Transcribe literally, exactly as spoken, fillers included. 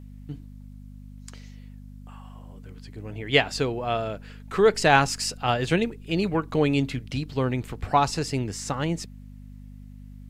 Oh, there was a good one here. Yeah, so uh, Kurux asks, uh, is there any, any work going into deep learning for processing the science